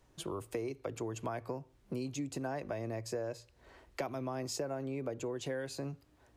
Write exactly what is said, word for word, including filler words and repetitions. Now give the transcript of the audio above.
were Faith by George Michael, Need You Tonight by N X S, Got My Mind Set on You by George Harrison,